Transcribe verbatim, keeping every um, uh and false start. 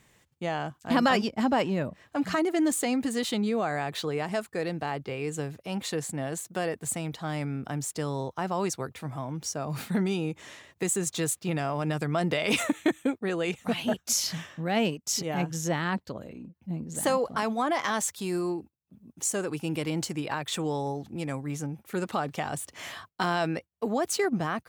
Yeah. I'm, how about I'm, you? How about you? I'm kind of in the same position you are, actually. I have good and bad days of anxiousness, but at the same time, I'm still, I've always worked from home. So for me, this is just, you know, another Monday, really. Right. Right. Yeah. Exactly. Exactly. So I want to ask you, so that we can get into the actual, you know, reason for the podcast. Um, what's your back